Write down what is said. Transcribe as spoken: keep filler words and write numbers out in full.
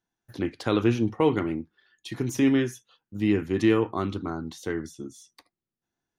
ethnic television programming to consumers via video on demand services.